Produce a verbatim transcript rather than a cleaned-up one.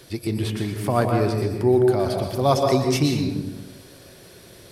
industry, five years in broadcasting. For the last eighteen,